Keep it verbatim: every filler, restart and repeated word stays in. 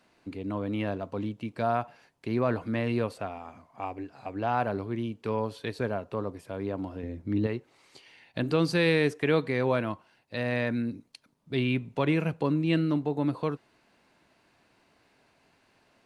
que no venía de la política, que iba a los medios a, a hablar a los gritos. Eso era todo lo que sabíamos de Milei. Entonces creo que, bueno, eh, y por ir respondiendo un poco mejor